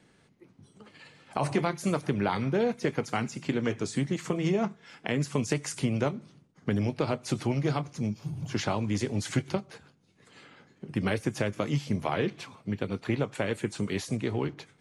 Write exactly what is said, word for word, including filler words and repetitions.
Aufgewachsen auf dem Lande, circa zwanzig Kilometer südlich von hier, eins von sechs Kindern. Meine Mutter hat zu tun gehabt, um zu schauen, wie sie uns füttert. Die meiste Zeit war ich im Wald, mit einer Trillerpfeife zum Essen geholt.